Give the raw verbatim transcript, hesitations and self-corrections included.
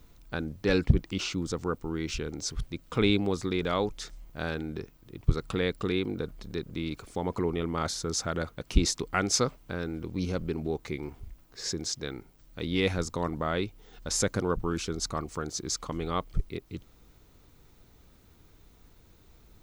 and dealt with issues of reparations. The claim was laid out, and it was a clear claim that the, the former colonial masters had a, a case to answer, and we have been working since then. A year has gone by. A second reparations conference is coming up. It, it